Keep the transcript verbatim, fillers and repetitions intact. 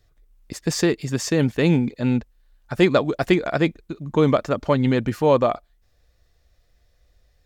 it's the it's the same thing. And I think that I think I think going back to that point you made before, that